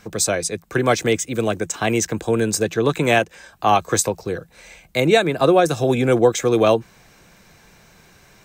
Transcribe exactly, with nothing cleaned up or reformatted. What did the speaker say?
precise. It pretty much makes even like the tiniest components that you're looking at uh, crystal clear. And yeah, I mean, otherwise the whole unit works really well.